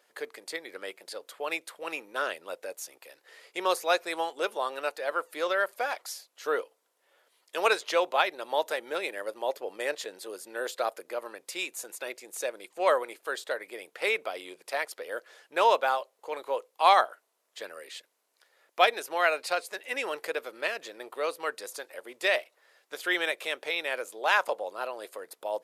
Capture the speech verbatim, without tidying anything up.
could continue to make until twenty twenty-nine. Let that sink in. He most likely won't live long enough to ever feel their effects. True. And what is Joe Biden, a multimillionaire with multiple mansions who has nursed off the government teat since nineteen seventy-four when he first started getting paid by you, the taxpayer, know about, quote-unquote, our generation? Biden is more out of touch than anyone could have imagined and grows more distant every day. The three-minute campaign ad is laughable, not only for its bald